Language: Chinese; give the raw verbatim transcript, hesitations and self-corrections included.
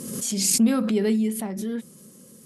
其实没有别的意思啊，就是